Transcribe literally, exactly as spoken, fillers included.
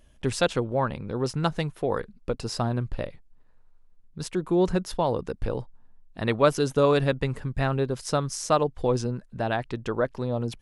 After such a warning, there was nothing for it but to sign and pay. Mister Gould had swallowed the pill, and it was as though it had been compounded of some subtle poison that acted directly on his